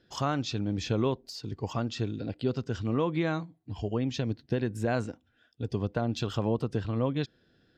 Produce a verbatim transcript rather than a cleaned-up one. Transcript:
לכוחן של ממשלות, לכוחן של ענקיות הטכנולוגיה, אנחנו רואים שהמטוטלת זזה לטובתן של חברות הטכנולוגיה.